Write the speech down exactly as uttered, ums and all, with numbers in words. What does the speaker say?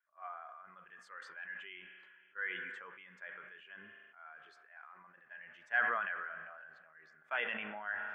uh, unlimited source of energy, very utopian type of vision, uh, just unlimited energy to everyone. Everyone knows no reason to fight anymore.